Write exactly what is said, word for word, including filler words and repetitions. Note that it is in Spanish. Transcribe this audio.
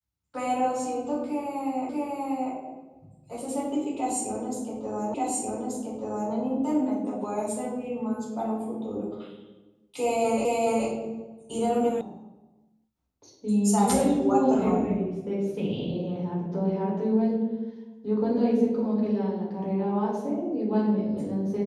pero siento que, que esas certificaciones que te dan, certificaciones que te dan en internet te pueden servir más para un futuro que ir a la universidad, Sí, yo sabes, igual como cuatro que años. perdiste, sí, es harto, es harto igual. Yo cuando hice como que la, la carrera base, igual me, me lancé